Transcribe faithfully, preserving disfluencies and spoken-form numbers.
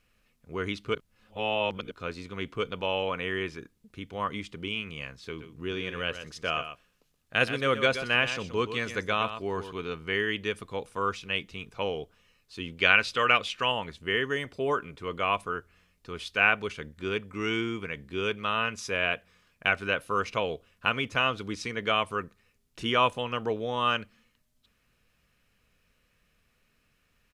where he's put all because he's going to be putting the ball in areas that people aren't used to being in. So really, really interesting, interesting stuff. stuff. As, As we know, Augusta, Augusta National bookends the golf course with a very difficult first and eighteenth hole. So you've got to start out strong. It's very, very important to a golfer to establish a good groove and a good mindset after that first hole. How many times have we seen a golfer tee off on number one,